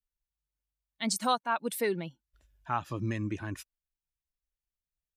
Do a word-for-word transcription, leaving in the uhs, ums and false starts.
And you thought that would fool me? Half of men behind...